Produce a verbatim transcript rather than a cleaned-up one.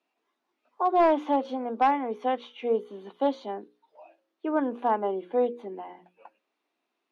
Although searching in binary search trees is efficient, you wouldn't find many fruits in there.